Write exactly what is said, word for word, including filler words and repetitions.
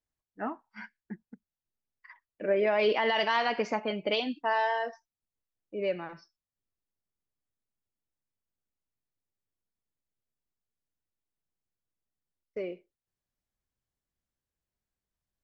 ¿no? Rollo ahí alargada que se hacen trenzas y demás. Sí,